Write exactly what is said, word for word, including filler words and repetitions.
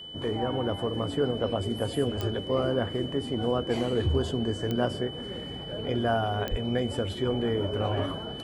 Digamos, la formación o capacitación que se le pueda dar a la gente, si no va a tener después un desenlace en, la, en una inserción de trabajo.